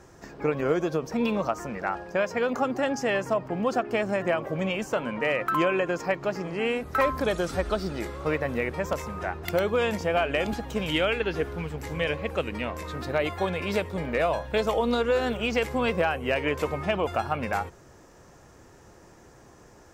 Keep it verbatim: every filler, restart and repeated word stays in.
그런 여유도 좀 생긴 것 같습니다. 제가 최근 컨텐츠에서 본모 자켓에 대한 고민이 있었는데 이얼레드 살 것인지 페이크레드 살 것인지 거기에 대한 이야기를 했었습니다. 결국엔 제가 램스킨 이얼레드 제품을 좀 구매를 했거든요. 지금 제가 입고 있는 이 제품인데요. 그래서 오늘은 이 제품에 대한 이야기를 조금 해볼까 합니다.